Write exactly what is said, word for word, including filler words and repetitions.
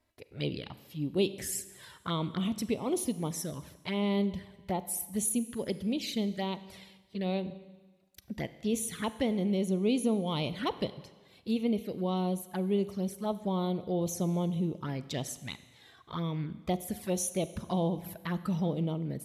maybe a few weeks. Um, I had to be honest with myself, and that's the simple admission that, you know, that this happened and there's a reason why it happened, even if it was a really close loved one or someone who I just met. Um, that's the first step of Alcohol Anonymous.